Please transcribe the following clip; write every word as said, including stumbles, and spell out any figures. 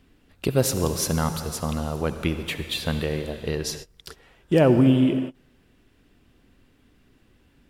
Give us a little synopsis on uh, what Be the Church Sunday uh, is. Yeah, we